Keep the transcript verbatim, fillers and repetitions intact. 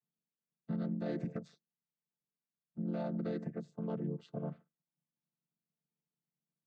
أنا بدايتي كانت لا بدايتي كانت في ماريو بصراحة.